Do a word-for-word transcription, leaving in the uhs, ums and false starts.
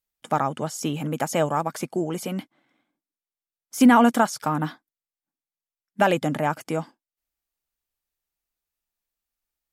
varautua siihen, mitä seuraavaksi kuulisin. Sinä olet raskaana. Välitön reaktio.